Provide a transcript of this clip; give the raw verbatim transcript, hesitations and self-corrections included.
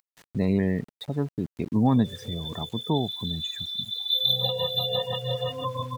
내일 찾을 수 있게 응원해 주세요라고 또 보내주셨습니다.